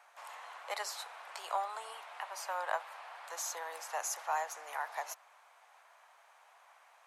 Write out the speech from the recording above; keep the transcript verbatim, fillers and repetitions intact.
It is the only episode of this series that survives in the archives.